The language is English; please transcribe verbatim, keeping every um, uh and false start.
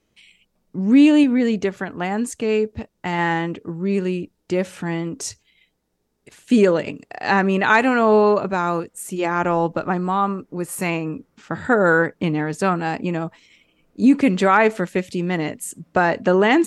really, really different landscape and really different feeling. I mean, I don't know about Seattle, but my mom was saying for her in Arizona, you know, you can drive for fifty minutes, but the landscape